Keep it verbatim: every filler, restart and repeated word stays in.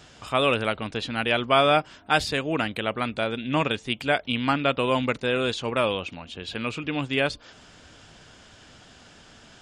Trabajadores de la concesionaria Albada aseguran que la planta no recicla y manda todo a un vertedero de Sobrado dos Monches. En los últimos días